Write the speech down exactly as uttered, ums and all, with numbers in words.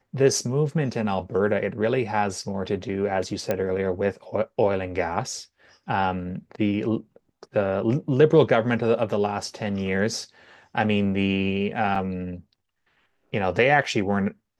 This movement in Alberta, it really has more to do, as you said earlier, with oil and gas. Um, the the Liberal government of the, of the last ten years, I mean, the um, you know, they actually weren't.